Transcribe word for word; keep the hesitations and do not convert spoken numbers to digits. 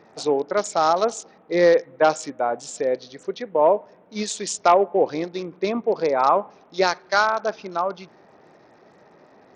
As outras salas é, da cidade sede de futebol, isso está ocorrendo em tempo real e a cada final de